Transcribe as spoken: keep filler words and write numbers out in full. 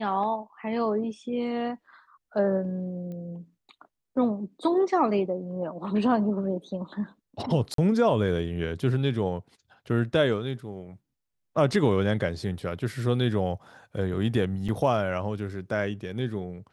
谣，还有一些，嗯，这种宗教类的音乐，我不知道你会不会听。哦，宗教类的音乐，就是那种，就是带有那种啊，这个我有点感兴趣啊，就是说那种呃，有一点迷幻，然后就是带一点那种